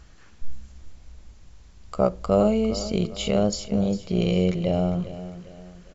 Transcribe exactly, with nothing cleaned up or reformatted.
какая сейчас неделя